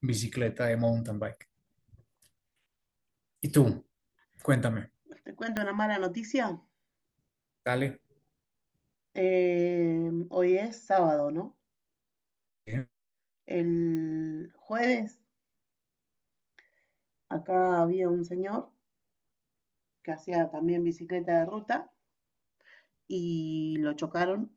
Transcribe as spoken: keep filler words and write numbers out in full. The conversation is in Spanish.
bicicleta de mountain bike. ¿Y tú? Cuéntame. Te cuento una mala noticia. Dale. Eh, hoy es sábado, ¿no? Bien. El jueves acá había un señor que hacía también bicicleta de ruta y lo chocaron